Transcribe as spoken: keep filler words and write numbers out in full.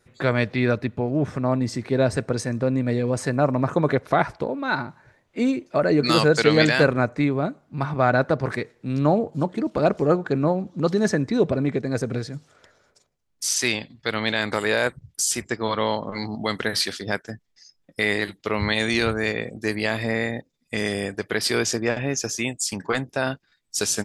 Qué metida, tipo, uff, no, ni siquiera se presentó ni me llevó a cenar, nomás como que, ¡faz, toma! Y ahora yo quiero No, saber si pero hay mira, alternativa más barata porque no, no quiero pagar por algo que no, no tiene sentido para mí que tenga ese precio. sí, pero mira, en realidad sí te cobró un buen precio, fíjate. El promedio de, de viaje, eh, de precio de ese viaje es así, cincuenta,